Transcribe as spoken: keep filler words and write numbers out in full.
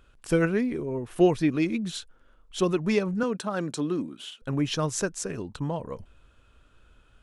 thirty or forty leagues, so that we have no time to lose, and we shall set sail tomorrow."